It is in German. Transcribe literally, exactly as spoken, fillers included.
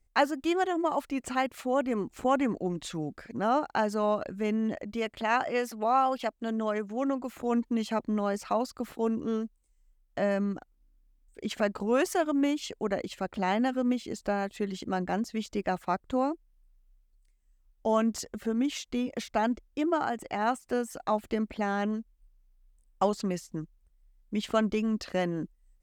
Also gehen wir doch mal auf die Zeit vor dem, vor dem Umzug, ne? Also wenn dir klar ist, wow, ich habe eine neue Wohnung gefunden, ich habe ein neues Haus gefunden, ähm, ich vergrößere mich oder ich verkleinere mich, ist da natürlich immer ein ganz wichtiger Faktor. Und für mich ste- stand immer als erstes auf dem Plan ausmisten, mich von Dingen trennen.